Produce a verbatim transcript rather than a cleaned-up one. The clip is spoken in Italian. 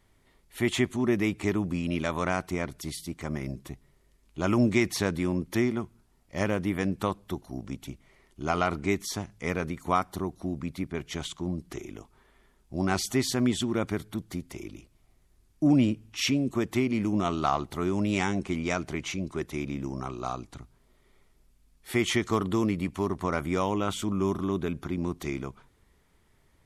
Fece pure dei cherubini lavorati artisticamente. La lunghezza di un telo era di ventotto cubiti, la larghezza era di quattro cubiti per ciascun telo, una stessa misura per tutti i teli. Unì cinque teli l'uno all'altro e unì anche gli altri cinque teli l'uno all'altro. Fece cordoni di porpora viola sull'orlo del primo telo.